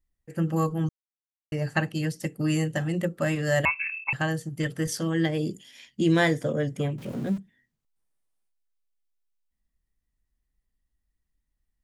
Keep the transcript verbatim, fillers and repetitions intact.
un poco como y dejar que ellos te cuiden también te puede ayudar a dejar de sentirte sola y, y mal todo el tiempo, ¿no?